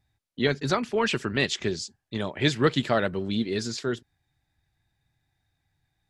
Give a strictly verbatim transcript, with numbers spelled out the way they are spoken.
Yeah, it's unfortunate for Mitch because, you know, his rookie card, I believe, is his first.